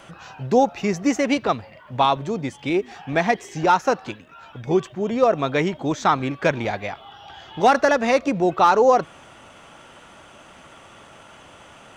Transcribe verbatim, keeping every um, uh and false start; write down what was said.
दो फीसदी से भी कम है। बावजूद इसके महज सियासत के लिए भोजपुरी और मगही को शामिल कर लिया गया। गौरतलब है कि बोकारो और